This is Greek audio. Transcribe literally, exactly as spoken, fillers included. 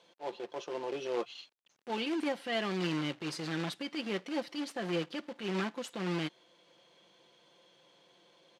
Όχι, από όσο γνωρίζω όχι. Πολύ ενδιαφέρον είναι επίσης να μας πείτε γιατί αυτή η σταδιακή αποκλιμάκωση των μέτρων